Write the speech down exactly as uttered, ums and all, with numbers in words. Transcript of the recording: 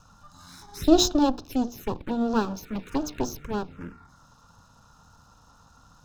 Хищная птица онлайн смотреть бесплатно.